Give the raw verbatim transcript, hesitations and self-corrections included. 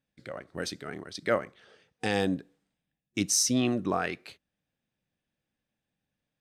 going? Where's he going? Where's he going? And it seemed like